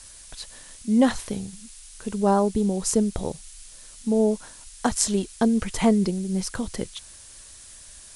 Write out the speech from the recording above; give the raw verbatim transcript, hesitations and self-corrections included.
But nothing could well be more simple, more utterly unpretending than this cottage.